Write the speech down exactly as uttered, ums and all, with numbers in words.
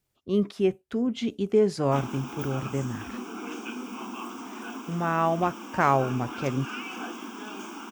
inquietude e desordem por ordenar. Uma alma calma quer